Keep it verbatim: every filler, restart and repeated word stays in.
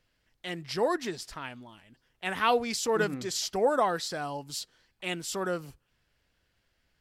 and George's timeline and how we sort of mm-hmm. distort ourselves and sort of